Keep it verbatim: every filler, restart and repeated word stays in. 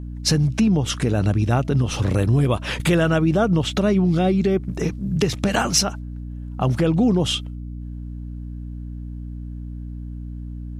Sentimos que la Navidad nos renueva, que la Navidad nos trae un aire de, de esperanza, aunque algunos